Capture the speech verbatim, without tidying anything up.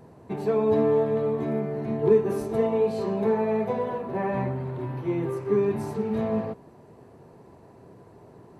With the station wagon back, kids could sleep.